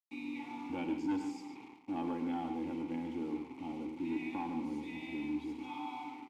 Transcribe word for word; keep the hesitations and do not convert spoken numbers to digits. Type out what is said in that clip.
that exists uh, right now. They have a banjo uh, that features prominently in their music.